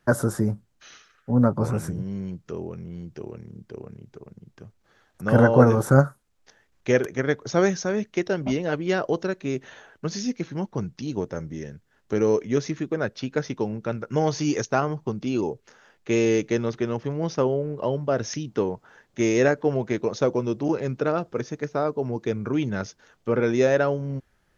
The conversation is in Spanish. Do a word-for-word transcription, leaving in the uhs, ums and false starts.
Eso sí, una cosa así. Bonito, bonito, bonito, bonito, bonito. ¿Qué No, de- recuerdos, ah? que, re- que recu- ¿sabes, sabes qué también? Había otra que, no sé si es que fuimos contigo también, pero yo sí fui con las chicas y con un cantante. No, sí, estábamos contigo, que, que nos, que nos fuimos a un, a un barcito, que era como que, o sea, cuando tú entrabas parecía que estaba como que en ruinas, pero en realidad era un,